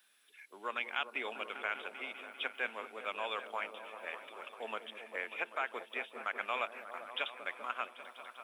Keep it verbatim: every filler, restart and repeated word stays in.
Running at the Omagh defence, and he chipped in with, with another point. Uh, with Omagh uh, hit back with Jason McAnulla and Justin McMahon.